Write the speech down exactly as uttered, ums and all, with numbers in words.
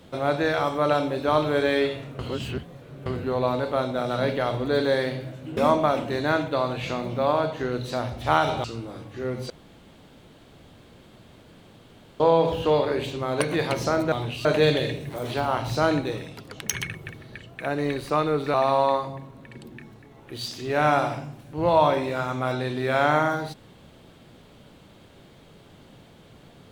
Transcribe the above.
Deməli, əvvələn medal verək, yolani bəndələri qəbul elək. Ya mən denən danışanda göyçəklər danışınlar, göyçəklər. Çox, çox eşitməlidir, Həsən də danışsa deməyik, bəlkə əhsəndir. Yəni, insan özlə istəyər, bu ayı əməl eləyər.